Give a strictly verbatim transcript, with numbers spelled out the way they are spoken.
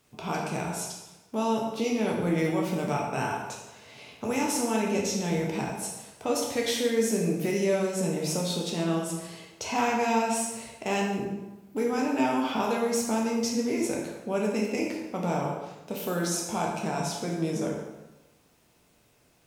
podcast. Well, Gina would be woofing about that. And we also want to get to know your pets. Post pictures and videos on your social channels. Tag us, and we want to know how they're responding to the music. What do they think about the first podcast with music?